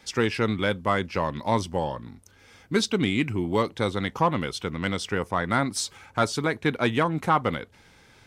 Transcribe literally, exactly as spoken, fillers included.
administration led by John Osborne. Mister Mead, who worked as an economist in the Ministry of Finance, has selected a young cabinet.